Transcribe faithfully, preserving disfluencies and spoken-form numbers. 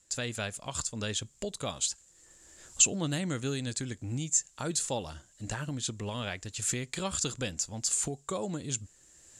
tweehonderdachtenvijftig van deze podcast. Als ondernemer wil je natuurlijk niet uitvallen. En daarom is het belangrijk dat je veerkrachtig bent. Want voorkomen is